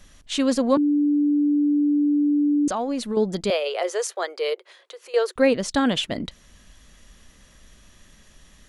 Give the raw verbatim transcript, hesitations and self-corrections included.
She was a woman who always ruled the day, as this one did, to Theo's great astonishment.